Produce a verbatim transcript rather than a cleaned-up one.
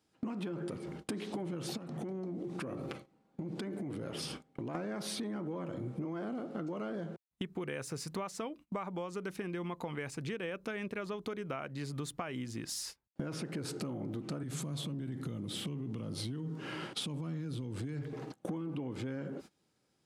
Não adianta, tem que conversar com o Trump. Não tem conversa. Lá é assim agora, não era, agora é. E por essa situação, Barbosa defendeu uma conversa direta entre as autoridades dos países. Essa questão do tarifaço americano sobre o Brasil só vai resolver quando houver